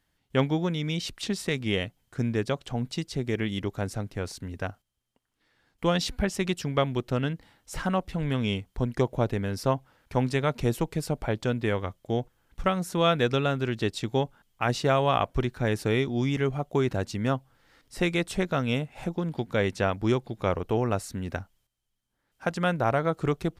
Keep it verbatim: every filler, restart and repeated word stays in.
영국은 이미 십칠 세기에 근대적 정치 체계를 이룩한 상태였습니다. 또한 십팔 세기 중반부터는 산업혁명이 본격화되면서 경제가 계속해서 발전되어 갔고 프랑스와 네덜란드를 제치고 아시아와 아프리카에서의 우위를 확고히 다지며 세계 최강의 해군 국가이자 무역 국가로 떠올랐습니다. 하지만 나라가 그렇게